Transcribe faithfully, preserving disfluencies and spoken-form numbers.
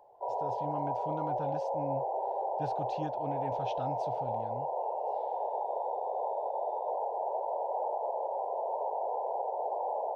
ist das, wie man mit Fundamentalisten diskutiert, ohne den Verstand zu verlieren.